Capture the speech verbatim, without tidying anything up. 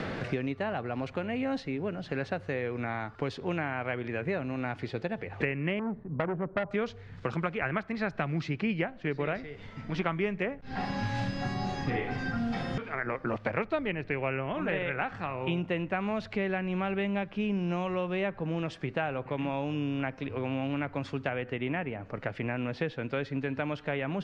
y tal, hablamos con ellos y bueno, se les hace una pues una rehabilitación, una fisioterapia. Tenéis varios espacios, por ejemplo aquí, además tenéis hasta musiquilla, ¿se ve por ahí? Sí. Música ambiente. Sí. A ver, los perros también esto igual, ¿no? Hombre, les relaja. O... Intentamos que el animal venga aquí no lo vea como un hospital o como una, como una consulta veterinaria, porque al final no es eso. Entonces intentamos que haya música.